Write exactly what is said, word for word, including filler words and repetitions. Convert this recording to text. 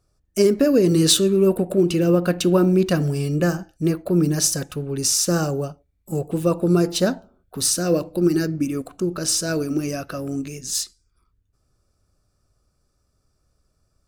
Empewo eno esuubirwa okukuntira wakati wa mita mwenda ne kkumi na ssatu buli ssaawa okuva ku makya ku ssaawa kkumi na bbiri okutuuka ssaawa emu ey'akawungeezi.